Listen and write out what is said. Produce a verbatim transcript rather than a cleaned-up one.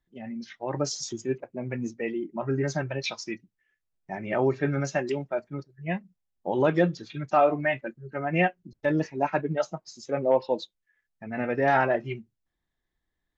يعني مش حوار بس سلسله افلام، بالنسبه لي مارفل دي مثلا بنت شخصيتي. يعني اول فيلم مثلا ليهم في ألفين وثمانية، والله بجد الفيلم بتاع ايرون مان في ألفين وثمانية ده اللي خلاه حببني اصلا في السلسله من الاول خالص. يعني انا بدايه على قديم.